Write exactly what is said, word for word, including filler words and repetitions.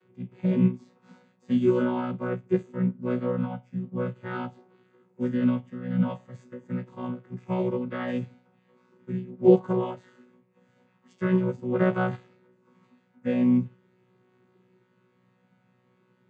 Depends. So you and I are both different whether or not you work out, whether or not you're in an office that's in a climate controlled all day, whether you walk a lot, strenuous or whatever, then